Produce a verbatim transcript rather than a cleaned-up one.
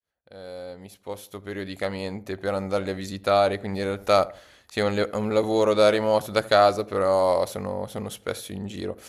eh, mi sposto periodicamente per andarli a visitare, quindi in realtà sì, è un, le- è un lavoro da remoto, da casa, però sono, sono spesso in giro.